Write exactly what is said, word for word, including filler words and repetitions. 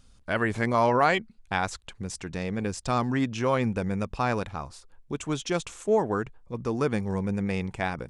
"Everything all right?" asked Mister Damon as Tom rejoined them in the pilot house, which was just forward of the living room in the main cabin.